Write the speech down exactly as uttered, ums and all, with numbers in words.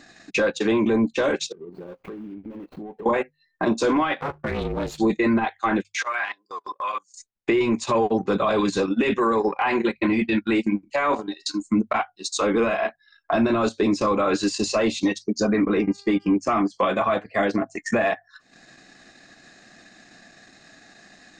Church of England church that was uh, three minutes walk away. And so my upbringing was within that kind of triangle of being told that I was a liberal Anglican who didn't believe in Calvinism from the Baptists over there. And then I was being told I was a cessationist because I didn't believe in speaking in tongues by the hyper-charismatics there.